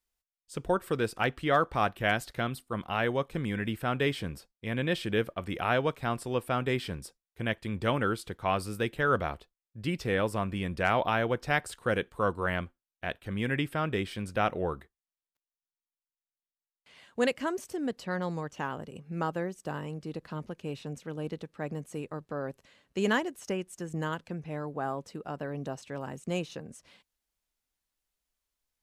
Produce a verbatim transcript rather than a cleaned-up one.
Support for this I P R podcast comes from Iowa Community Foundations, an initiative of the Iowa Council of Foundations, connecting donors to causes they care about. Details on the Endow Iowa Tax Credit Program at community foundations dot org. When it comes to maternal mortality, mothers dying due to complications related to pregnancy or birth, the United States does not compare well to other industrialized nations.